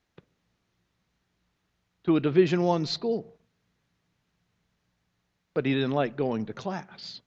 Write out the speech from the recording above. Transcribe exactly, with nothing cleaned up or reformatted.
to a Division One school. But he didn't like going to class.